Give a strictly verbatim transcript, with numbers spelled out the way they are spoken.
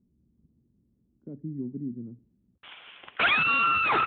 Как ее вредина.